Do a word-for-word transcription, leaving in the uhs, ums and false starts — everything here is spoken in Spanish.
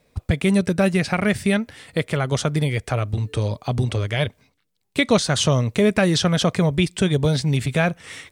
pequeños detalles arrecian, es que la cosa tiene que estar a punto, a punto de caer. ¿Qué cosas son? ¿Qué detalles son esos que hemos visto y que pueden significar